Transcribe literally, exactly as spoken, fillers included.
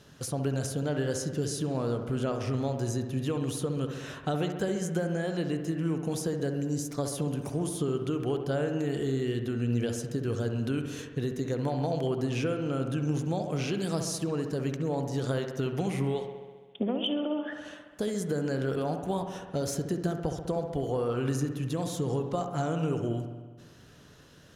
L'Assemblée nationale et la situation euh, plus largement des étudiants. Nous sommes avec Thaïs Danel, elle est élue au conseil d'administration du Crous de Bretagne et de l'université de Rennes deux. Elle est également membre des jeunes du mouvement Génération. Elle est avec nous en direct. Bonjour. Bonjour. Thaïs Danel, en quoi euh, c'était important pour euh, les étudiants ce repas à un euro ?